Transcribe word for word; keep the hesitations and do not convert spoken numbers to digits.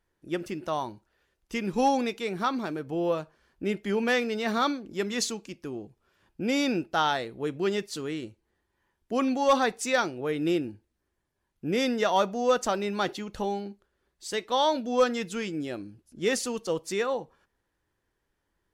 yếm thiên tòng thiên hung ni kiêng hăm hải mày bùa nín piu meng ni nhé hăm yếm Giêsu Kitô nín tài với bùa nhé chuối bún bùa hai chiang với nín nín ya oi bùa chào nín mai chiu thông sẽ con bùa như duy nhiệm Giêsu châu chiếu